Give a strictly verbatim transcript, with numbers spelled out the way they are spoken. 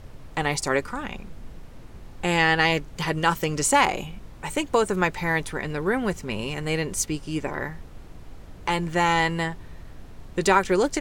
and I started crying. And I had nothing to say. I think both of my parents were in the room with me, and they didn't speak either. And then the doctor looked